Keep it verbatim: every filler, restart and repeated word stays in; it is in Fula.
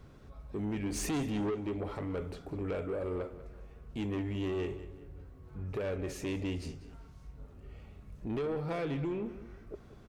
ɗum miɗo seedi wonde Mouhammad kunulaɗo Allah ina wiye dande seedeji nde o haali ɗum